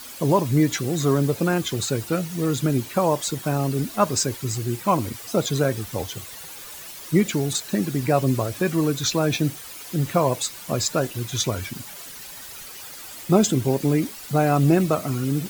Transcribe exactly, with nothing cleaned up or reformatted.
A lot of mutuals are in the financial sector, whereas many co-ops are found in other sectors of the economy, such as agriculture. Mutuals tend to be governed by federal legislation and co-ops by state legislation. Most importantly, they are member-owned